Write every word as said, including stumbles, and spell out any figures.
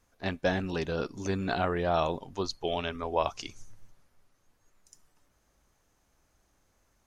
and bandleader Lynn Arial was born in Milwaukee.